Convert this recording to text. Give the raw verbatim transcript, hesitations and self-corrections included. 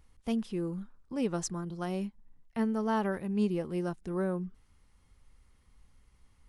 "Thank you. Leave us, Mondelez." And the latter immediately left the room.